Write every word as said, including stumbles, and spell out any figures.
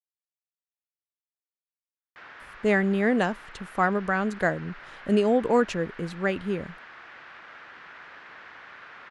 They are near enough to Farmer Brown's garden, and the old orchard is right here.